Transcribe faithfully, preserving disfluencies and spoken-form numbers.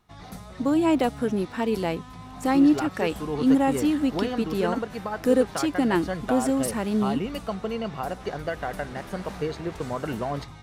बै आयदाफोरनि फारिलाइ जायनि थाखाय इंराजि विकिपीडियाव गोरोबथि गोनां गोजौ सारिनि